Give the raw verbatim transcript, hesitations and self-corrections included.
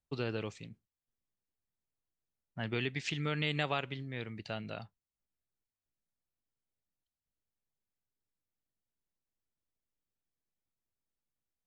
Bu da eder o film. Hani böyle bir film örneği ne var bilmiyorum bir tane daha.